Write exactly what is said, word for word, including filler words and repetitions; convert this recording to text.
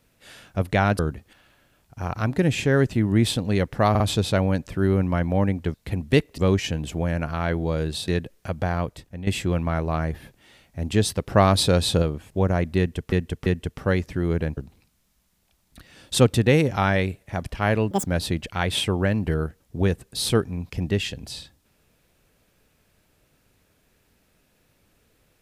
of God's Word. Uh, I'm going to share with you recently a process I went through in my morning de- convict devotions when I was did about an issue in my life, and just the process of what I did to, did to, did to pray through it. And so today I have titled this message, I Surrender with Certain Conditions.